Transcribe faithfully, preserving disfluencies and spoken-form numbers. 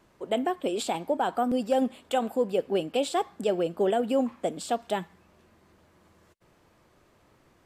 đánh bắt thủy sản của bà con ngư dân trong khu vực huyện Cái Sách và huyện Cù Lao Dung, tỉnh Sóc Trăng.